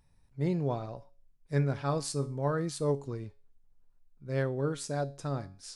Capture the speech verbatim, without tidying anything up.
Meanwhile, in the house of Maurice Oakley, there were sad times.